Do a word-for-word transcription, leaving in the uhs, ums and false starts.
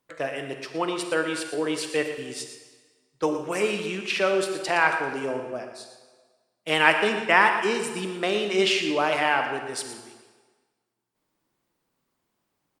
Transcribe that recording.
in the twenties, thirties, forties, fifties, the way you chose to tackle the Old West. And I think that is the main issue I have with this movie.